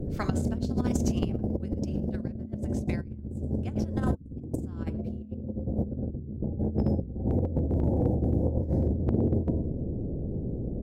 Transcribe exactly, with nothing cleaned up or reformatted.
From a specialized team with deep derivatives experience, get to know inside P A.